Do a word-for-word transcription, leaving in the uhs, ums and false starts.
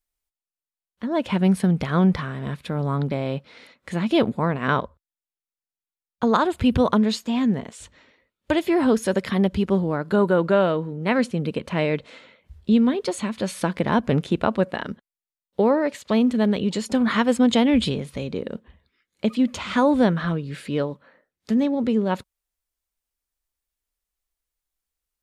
I like having some downtime after a long day because I get worn out. A lot of people understand this, but if your hosts are the kind of people who are go, go, go, who never seem to get tired, you might just have to suck it up and keep up with them, or explain to them that you just don't have as much energy as they do. If you tell them how you feel, then they won't be left